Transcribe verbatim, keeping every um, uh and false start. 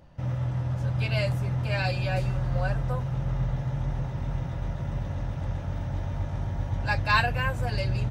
Eso quiere decir que ahí hay un muerto. La carga se le vino